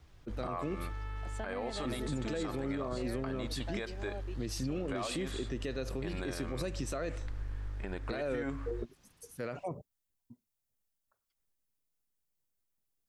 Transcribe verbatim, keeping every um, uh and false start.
T'as un compte. I also need to do something else. I need to get the mais sinon les chiffres étaient catastrophiques et c'est pour ça qu'ils s'arrêtent. In the great view. C'est la fin.